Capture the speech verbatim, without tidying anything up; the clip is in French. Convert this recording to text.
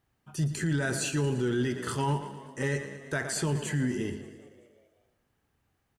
L'articulation de l'écran est accentuée.